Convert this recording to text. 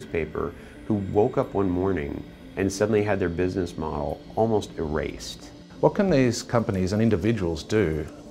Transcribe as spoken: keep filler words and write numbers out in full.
newspaper who woke up one morning and suddenly had their business model almost erased. What can these companies and individuals do